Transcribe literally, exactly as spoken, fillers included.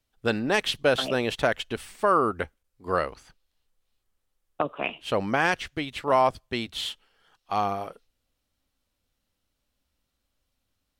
The next best right. thing is tax-deferred growth. Okay. So match beats Roth beats uh,